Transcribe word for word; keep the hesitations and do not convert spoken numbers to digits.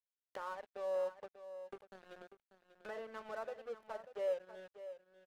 tardo, mi ero innamorata di questa Jenny